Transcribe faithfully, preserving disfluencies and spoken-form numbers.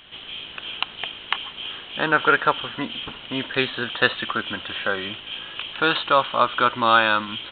And I've got a couple of new, new pieces of test equipment to show you. First off, I've got my um,